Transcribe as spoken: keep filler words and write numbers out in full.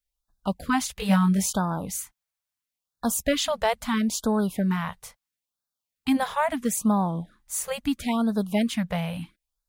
A Quest Beyond the Stars. A special bedtime story for Matt. In the heart of the small, sleepy town of Adventure Bay,